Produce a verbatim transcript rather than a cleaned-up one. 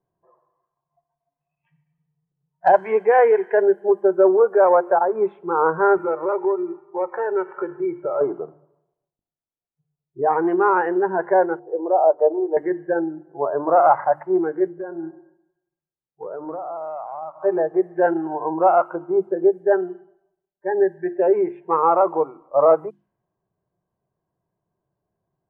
أبيجايل كانت متزوجة وتعيش مع هذا الرجل وكانت قديسة أيضا، يعني مع أنها كانت امرأة جميلة جدا وامرأة حكيمة جدا وامرأة عاقلة جدا وامرأة قديسة جدا، كانت بتعيش مع رجل رديء